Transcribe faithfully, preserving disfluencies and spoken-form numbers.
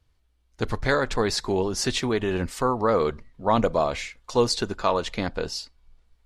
The preparatory school is situated in Fir Road, Rondebosch, close to the college campus.